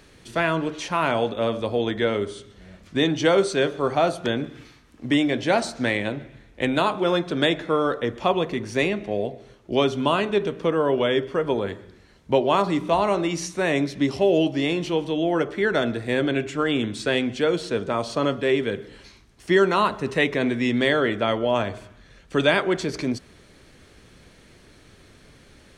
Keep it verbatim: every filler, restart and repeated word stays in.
Found with child of the Holy Ghost. Then Joseph, her husband, being a just man and not willing to make her a public example, was minded to put her away privily. But while he thought on these things, behold, the angel of the Lord appeared unto him in a dream, saying, Joseph, thou son of David, fear not to take unto thee Mary thy wife, for that which is conceived